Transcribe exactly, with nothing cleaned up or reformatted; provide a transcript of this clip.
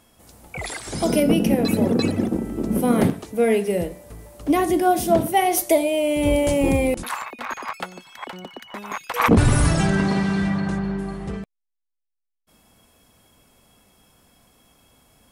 Okay, be careful. Fine, very good. Not to go so fast there.